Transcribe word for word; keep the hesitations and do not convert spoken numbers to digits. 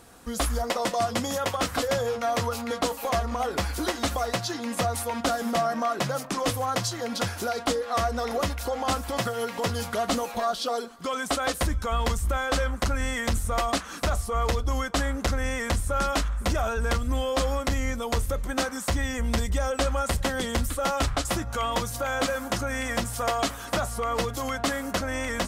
Christian go ball me a back lane, or when me go formal, Levi jeans and sometime normal. Them clothes want change like a Arnold. When it come on to girl, gully got no partial. Gully side sick and we style them clean, sir. That's why we do it in clean, sir. Girl them know what we mean, and we step in at the scheme. The girl them a scream, sir. Sick and we style them clean, sir. That's why we do it in clean,